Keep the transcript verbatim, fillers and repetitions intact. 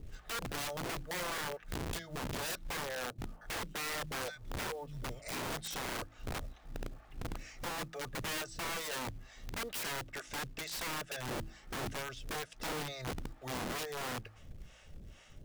the brilliant world to get there. The Bible knows the answer. In the book of Isaiah, in chapter fifty-seven, in verse fifteen, we read,